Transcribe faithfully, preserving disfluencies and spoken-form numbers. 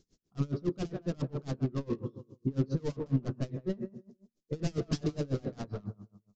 amb el seu caràcter apocat i dolç i el seu apunt d'afecte, era el paria de la casa.